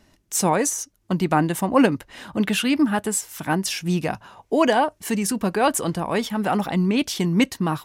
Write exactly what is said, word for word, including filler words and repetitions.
Zeus und die Bande vom Olymp. Und geschrieben hat es Franz Schwieger. Oder für die Supergirls unter euch haben wir auch noch ein Mädchen-Mitmach